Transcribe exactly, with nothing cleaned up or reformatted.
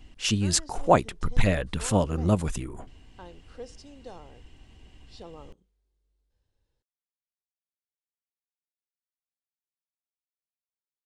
She is quite prepared to fall in love with you. I'm Christine Dard. Shalom.